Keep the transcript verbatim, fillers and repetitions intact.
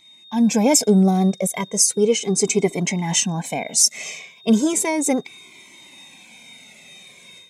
Andreas Umland is at the Swedish Institute of International Affairs, and he says in